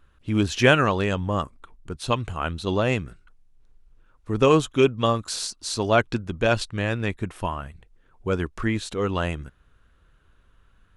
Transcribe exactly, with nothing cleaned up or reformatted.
He was generally a monk, but sometimes a layman. For those good monks selected the best man they could find, whether priest or layman.